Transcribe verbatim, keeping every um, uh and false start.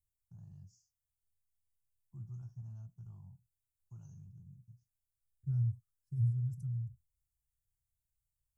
es cultura general, pero fuera de mis límites. Claro, sí, sí, honestamente.